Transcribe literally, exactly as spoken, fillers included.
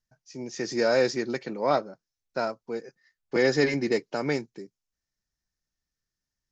sin necesidad de decirle que lo haga. O sea, puede, puede ser indirectamente.